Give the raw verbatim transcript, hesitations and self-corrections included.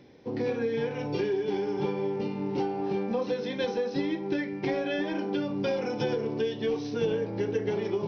Quererte, no sé si necesite quererte o perderte, yo sé que te he querido